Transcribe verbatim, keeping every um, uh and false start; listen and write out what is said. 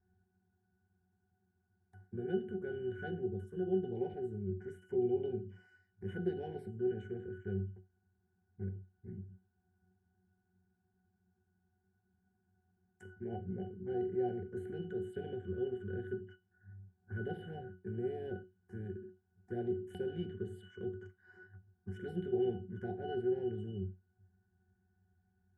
ميمنتو كان حلو، بس انا برضه بلاحظ ان كريستوفر نولان بيحب يجعلص الدنيا شويه في افلامه. ما ما ما يعني اصل انت السينما في الاول وفي الاخر هدفها ان هي ت... يعني تسليك بس مش اكتر. مش لازم تبقى متعقده زياده عن اللزوم.